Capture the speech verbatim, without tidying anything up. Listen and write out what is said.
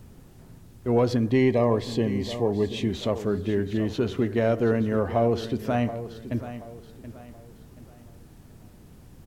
It was indeed our sins for which you suffered, dear Jesus. We gather in your house to thank and